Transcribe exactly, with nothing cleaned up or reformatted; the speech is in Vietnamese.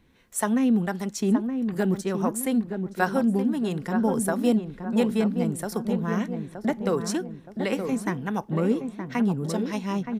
Sáng nay mùng năm tháng chín, gần một triệu học sinh và hơn bốn mươi nghìn cán bộ giáo viên, nhân viên ngành giáo dục Thanh Hóa đã tổ chức lễ khai giảng năm học mới hai nghìn không trăm hai mươi hai